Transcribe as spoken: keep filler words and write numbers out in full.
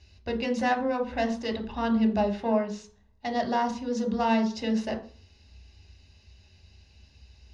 But Genzaburô pressed it upon him by force, and at last he was obliged to accept.